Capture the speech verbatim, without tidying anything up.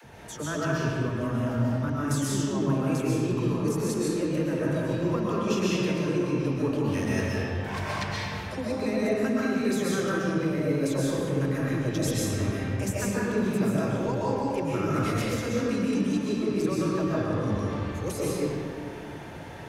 Personaggi che dominiano, ma nessuno ha mai reso piccolo questo espediente narrativo quanto gli sceneggiatori di The Walking Dead. Comunque, anche il personaggio di la sua fortuna cattiva gestione è stato utilizzato poco e male, specialmente in tutti gli episodi da poco. Forse